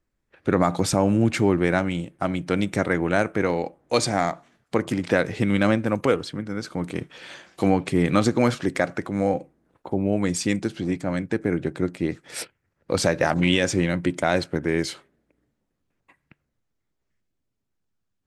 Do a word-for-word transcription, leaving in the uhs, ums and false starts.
pero me ha costado mucho volver a mi, a mi tónica regular, pero, o sea, porque literal, genuinamente no puedo, ¿sí me entiendes? Como que, como que, no sé cómo explicarte cómo, cómo me siento específicamente, pero yo creo que, o sea, ya mi vida se vino en picada después de eso.